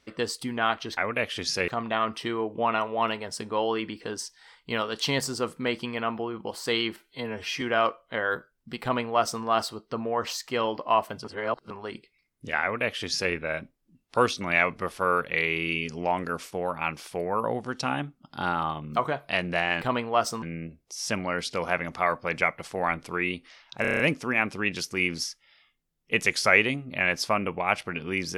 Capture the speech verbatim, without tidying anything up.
like this do not just I would actually say come down to a one-on-one against a goalie, because, you know, the chances of making an unbelievable save in a shootout are becoming less and less with the more skilled offensive players in the league. Yeah, I would actually say that personally I would prefer a longer four-on-four overtime. Um, okay. And then coming less and similar, still having a power play drop to four-on-three. I think three-on-three just leaves... It's exciting and it's fun to watch, but it leaves